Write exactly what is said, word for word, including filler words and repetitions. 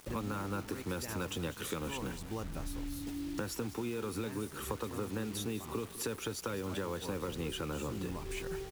Ona natychmiast naczynia krwionośne. Następuje rozległy krwotok wewnętrzny i wkrótce przestają działać najważniejsze narządy.